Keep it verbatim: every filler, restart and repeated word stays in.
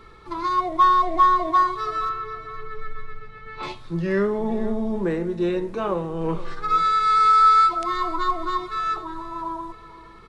You maybe didn't go.